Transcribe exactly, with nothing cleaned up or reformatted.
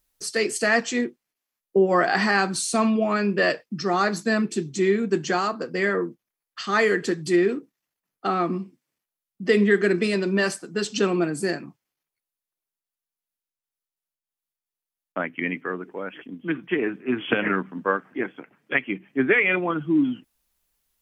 state statute or have someone that drives them to do the job that they're hired to do, um, then you're going to be in the mess that this gentleman is in. Thank you. Any further questions? Mister Chair, is, is Senator from Burke? Yes, sir. Thank you. Is there anyone who's